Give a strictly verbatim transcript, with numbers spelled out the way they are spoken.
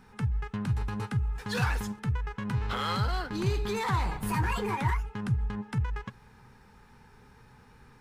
Yes! हाँ? ये क्या है? समय करो।